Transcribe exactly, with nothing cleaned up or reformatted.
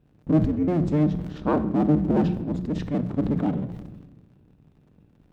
প্রতিদিনের যে স্বাদ মস্তিষ্কের ক্ষতিকারী।